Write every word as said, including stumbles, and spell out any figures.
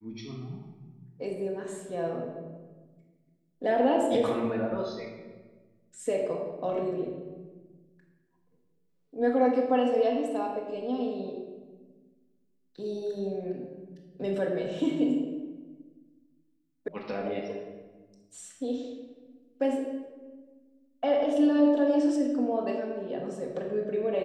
Mucho, ¿no? Es demasiado. La verdad es, ¿Y es con humedad o seco? seco, horrible. Me acuerdo que para ese viaje estaba pequeña y, y me enfermé. Por traviesa. Sí, pues e- es lo del travieso es como de familia, no sé, porque mi primo era